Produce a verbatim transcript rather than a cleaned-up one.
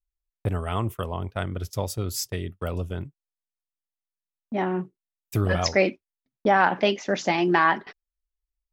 been around for a long time, but it's also stayed relevant Yeah, that's throughout. great. Yeah, thanks for saying that.